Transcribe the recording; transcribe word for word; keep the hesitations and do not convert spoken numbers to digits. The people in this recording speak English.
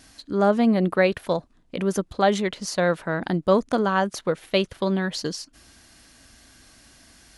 loving and grateful. It was a pleasure to serve her, and both the lads were faithful nurses.